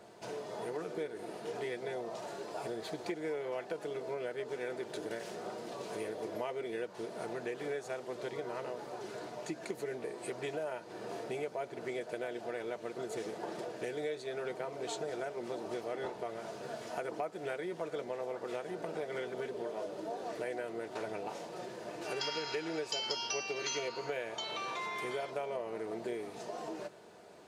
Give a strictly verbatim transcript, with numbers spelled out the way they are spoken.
எவ்வளோ பேர் இப்படி என்ன எனக்கு சுற்றி இருக்கிற வட்டத்தில் இருக்கிறவங்க நிறைய பேர் இழந்துட்டுருக்கிறேன். அது எனக்கு ஒரு மாபெரும் இழப்பு. அதுமாதிரி டெல்லி கணேஷ் சார் பொறுத்த வரைக்கும் நானும் திக்கு ஃப்ரெண்டு. எப்படின்னா நீங்கள் பார்த்துருப்பீங்க தெனாலி படம் எல்லா படத்துலையும் சரி, டெல்லி கணேஷ் என்னுடைய காம்பினேஷனாக எல்லோரும் ரொம்ப வரவேற்பாங்க. அதை பார்த்து நிறைய படத்தில் மனோபலம் நிறைய படத்தில் எங்களை ரெண்டு பேரும் போடலாம் லைனா மேல் படங்கள்லாம். அது மட்டும் டெல்லி கணேஷ் சார் பொறுத்த வரைக்கும் எப்பவுமே எதாக இருந்தாலும் அவர் வந்து